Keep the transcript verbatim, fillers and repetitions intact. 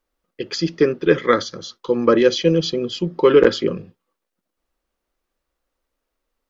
Existen tres razas, con variaciones en su coloración.